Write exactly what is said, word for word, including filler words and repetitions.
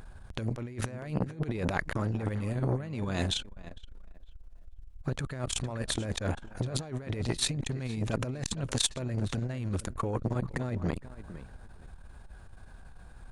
Don't believe there ain't nobody of that kind living here or anywheres. I took out Smollett's letter, and as I read it, it seemed to me that the lesson of the spelling of the name of the court might guide me.